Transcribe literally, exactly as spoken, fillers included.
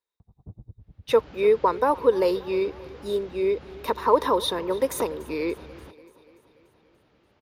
俗語還包括俚語、諺語及口頭常用的成語